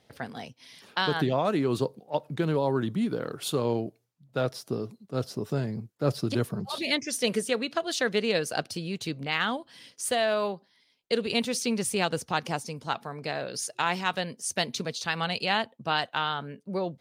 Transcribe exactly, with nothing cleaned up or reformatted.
differently. Um, but the audio is going to already be there. So that's the, that's the thing. That's the yeah, difference. It'll be interesting because yeah, we publish our videos up to YouTube now. So it'll be interesting to see how this podcasting platform goes. I haven't spent too much time on it yet, but um, we'll